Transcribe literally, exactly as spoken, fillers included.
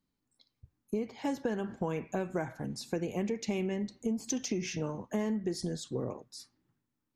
It has been a point of reference for the entertainment, institutional, and business worlds.